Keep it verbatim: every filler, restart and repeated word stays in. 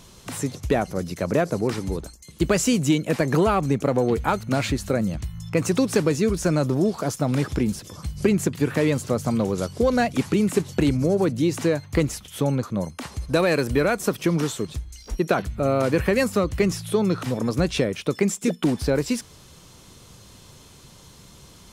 двадцать пятого декабря того же года. И по сей день это главный правовой акт в нашей стране. Конституция базируется на двух основных принципах. Принцип верховенства основного закона и принцип прямого действия конституционных норм. Давай разбираться, в чем же суть. Итак, э, верховенство конституционных норм означает, что Конституция Российской